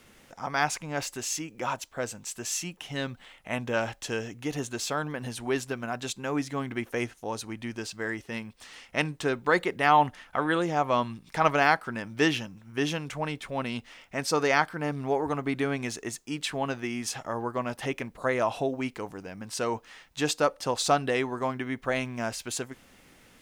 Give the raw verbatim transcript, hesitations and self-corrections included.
I'm asking us to seek God's presence, to seek Him, and uh, to get His discernment, His wisdom, and I just know He's going to be faithful as we do this very thing. And to break it down, I really have um kind of an acronym, VISION, Vision twenty twenty. And so the acronym and what we're going to be doing is, is each one of these, or we're going to take and pray a whole week over them. And so just up till Sunday, we're going to be praying uh, specific